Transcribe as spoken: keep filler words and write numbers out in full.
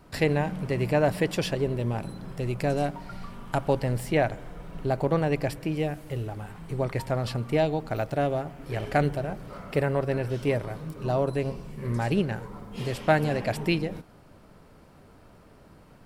Agena dedicada a fechos allende mar, dedicada a potenciar la corona de Castilla en la mar, igual que estaban Santiago, Calatrava y Alcántara, que eran órdenes de tierra, la orden marina de España, de Castilla.